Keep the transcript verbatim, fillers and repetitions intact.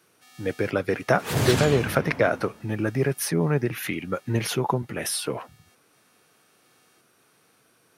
né per la verità deve aver faticato nella direzione del film nel suo complesso.